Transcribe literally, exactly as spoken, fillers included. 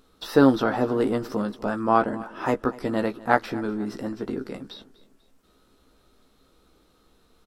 His films are heavily influenced by modern, hyperkinetic action movies and video games.